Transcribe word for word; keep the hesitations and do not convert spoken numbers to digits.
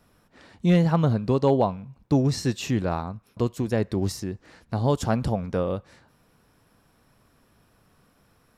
因为他们很多都往都市去了啊，都住在都市，然后传统的